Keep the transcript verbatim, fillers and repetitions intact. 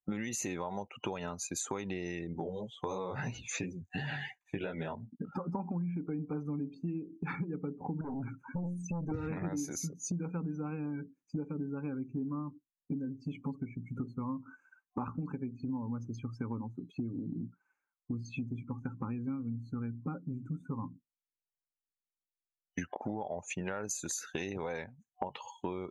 Mais lui, c'est vraiment tout ou rien. C'est soit il est bon, soit il fait, il fait de la merde. Tant qu'on lui fait pas une passe dans les pieds, il n'y a pas de problème. S'il doit, ouais, des, s'il doit faire des arrêts, s'il doit faire des arrêts avec les mains, penalty, je pense que je suis plutôt serein. Par contre, effectivement, moi, c'est sûr, c'est relance au pied ou, ou si j'étais supporter parisien, je ne serais pas du tout serein. Du coup, en finale, ce serait, ouais, entre